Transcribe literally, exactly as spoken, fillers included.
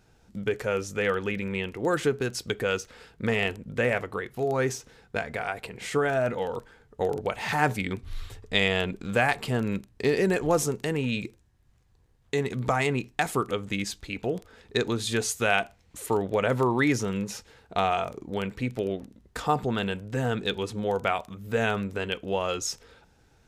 because they are leading me into worship. It's because, man, they have a great voice, that guy can shred, or or what have you. And that can, and it wasn't any, in, by any effort of these people. It was just that for whatever reasons, uh, when people complimented them, it was more about them than it was